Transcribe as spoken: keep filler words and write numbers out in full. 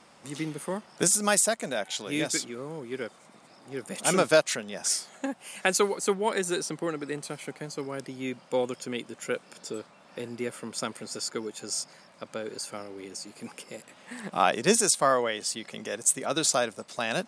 Have you been before? This is my second, actually, You've yes. Been, oh, you're a, you're a veteran. I'm a veteran, yes. And so, so what is it that's important about the International Council? Why do you bother to make the trip to India from San Francisco, which is about as far away as you can get? Uh, it is as far away as you can get. It's the other side of the planet.